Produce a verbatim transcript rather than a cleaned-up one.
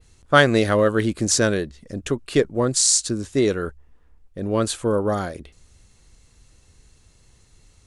Finally, however, he consented, and took Kit once to the theater and once for a ride.